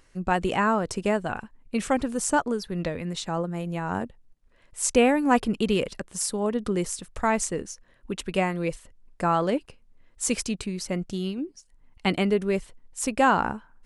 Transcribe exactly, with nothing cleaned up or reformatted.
by the hour together in front of the sutler's window in the Charlemagne yard, staring like an idiot at the sordid list of prices, which began with garlic, sixty-two centimes, and ended with cigar,